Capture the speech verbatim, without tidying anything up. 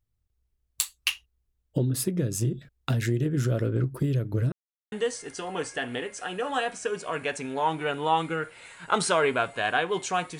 Omusigazi ajwire ebijwaro birikwiragura. This, it's almost ten minutes. I know my episodes are getting longer and longer. I'm sorry about that. I will try to